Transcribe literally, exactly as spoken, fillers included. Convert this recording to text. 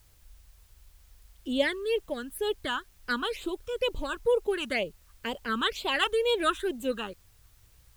ইয়ান্নির কন্সার্টটা আমায় শক্তিতে ভরপুর করে দেয় আর আমার সারাদিনের রসদ যোগায়।